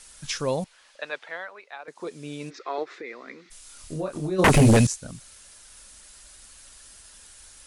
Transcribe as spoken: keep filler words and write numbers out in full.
natural, and apparently adequate means all failing, what will convince them?